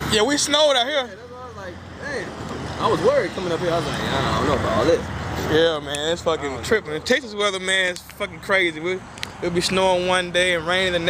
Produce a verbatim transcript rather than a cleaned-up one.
Yeah, we snowed out here. Yeah, that's why I was like, damn. I was worried coming up here. I was like, I don't know about all this. Yeah, man, it's fucking tripping. The Texas weather, man, is fucking crazy. We, it'll be snowing one day and raining the next.